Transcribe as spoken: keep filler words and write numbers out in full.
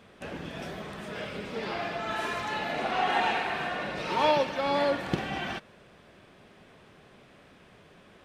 Go, George!